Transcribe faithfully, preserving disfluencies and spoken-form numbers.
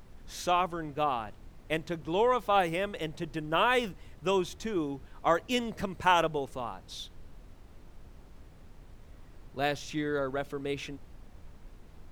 sovereign God. And to glorify him and to deny those two are incompatible thoughts. Last year, our Reformation